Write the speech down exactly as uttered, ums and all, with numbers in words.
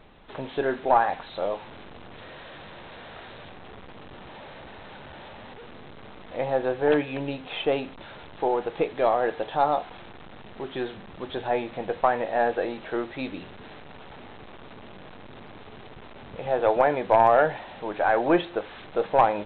considered black, so it has a very unique shape for the pick guard at the top, which is which is how you can define it as a true P V. It has a whammy bar, which I wish the the flying